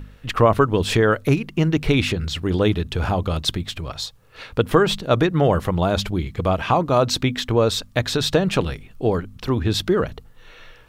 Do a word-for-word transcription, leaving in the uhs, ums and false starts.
Crawford will share eight indications related to how God speaks to us. But first, a bit more from last week about how God speaks to us existentially, or through His Spirit.